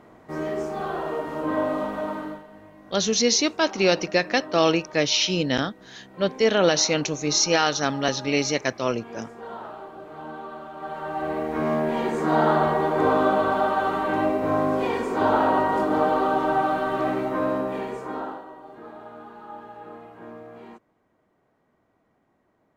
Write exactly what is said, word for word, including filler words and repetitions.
L'Associació Patriòtica Catòlica Xina no té relacions oficials amb l'Església Catòlica.